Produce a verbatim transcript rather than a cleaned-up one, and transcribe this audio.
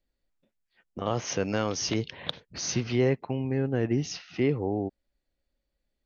Nossa, não, se, se vier com o meu nariz, ferrou.